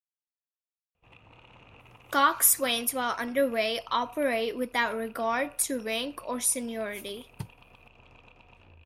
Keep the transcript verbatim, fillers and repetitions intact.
Coxswains while underway operate without regard to rank or seniority.